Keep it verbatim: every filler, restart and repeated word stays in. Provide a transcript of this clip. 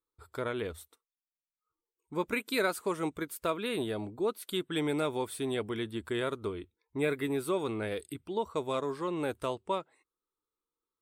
королевств. Вопреки расхожим представлениям, готские племена вовсе не были дикой ордой. Неорганизованная и плохо вооруженная толпа